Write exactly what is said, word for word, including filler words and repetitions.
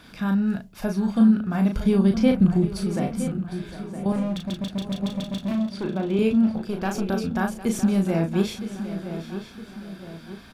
kann versuchen, meine Prioritäten gut zu setzen und zu überlegen, okay, das und das und das ist mir sehr wichtig.